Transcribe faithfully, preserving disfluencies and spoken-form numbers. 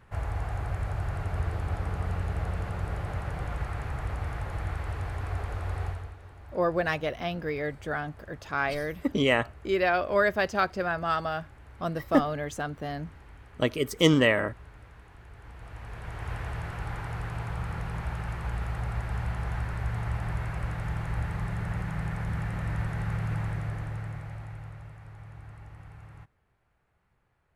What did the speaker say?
Or when I get angry or drunk or tired. Yeah. You know, or if I talk to my mama on the phone or something. Like it's in there.